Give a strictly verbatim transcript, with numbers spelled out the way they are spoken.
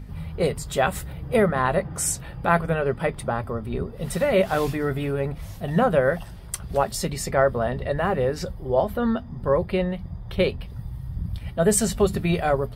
It's Jeff, Airmatics, back with another pipe tobacco review, and today I will be reviewing another Watch City cigar blend, and that is Waltham Broken Cake. Now this is supposed to be a